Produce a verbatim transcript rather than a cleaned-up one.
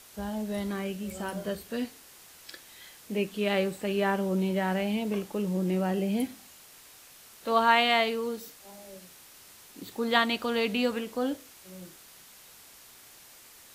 सारा बहन आएगी सात दस पे। देखिए आयुष तैयार होने जा रहे हैं, बिल्कुल होने वाले हैं। तो हाय आयुष, स्कूल जाने को रेडी हो बिल्कुल?